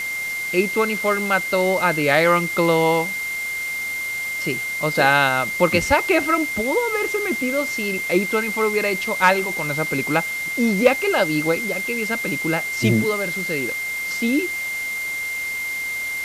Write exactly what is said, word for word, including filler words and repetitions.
A veinticuatro mató a The Iron Claw. Sí, o sea, sí. Porque Zac Efron pudo haberse metido si A veinticuatro hubiera hecho algo con esa película. Y ya que la vi, güey, ya que vi esa película, sí mm. pudo haber sucedido. Sí